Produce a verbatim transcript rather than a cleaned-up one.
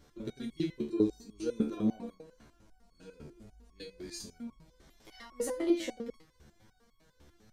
Екипу, то вже не дармо, як висновок. Взагалі, що